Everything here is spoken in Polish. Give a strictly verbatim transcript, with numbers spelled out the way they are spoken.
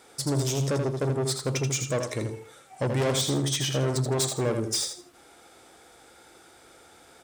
Z modlita do torby wskoczył przypadkiem. Objaśnił, ściszając głos kulawiec.